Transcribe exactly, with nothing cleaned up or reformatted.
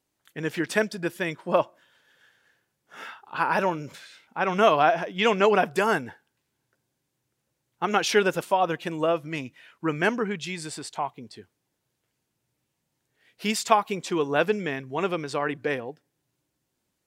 And if you're tempted to think, well, I don't, I don't know. I, you don't know what I've done. I'm not sure that the Father can love me. Remember who Jesus is talking to. He's talking to eleven men. One of them is already bailed.